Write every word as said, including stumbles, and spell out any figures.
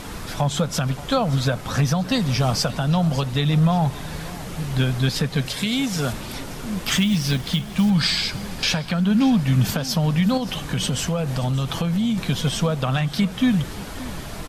François de Saint-Victor vous a présenté déjà un certain nombre d'éléments de, de cette crise, crise qui touche chacun de nous d'une façon ou d'une autre, que ce soit dans notre vie, que ce soit dans l'inquiétude